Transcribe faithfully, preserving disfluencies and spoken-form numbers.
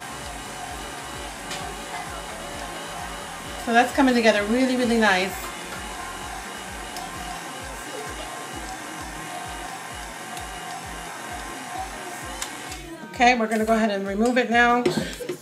So that's coming together really, really nice. Okay, we're going to go ahead and remove it now.